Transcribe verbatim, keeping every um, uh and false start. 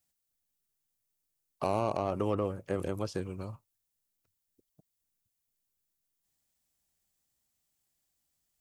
ờ ờ đúng rồi đúng rồi, em em có xem phim đó.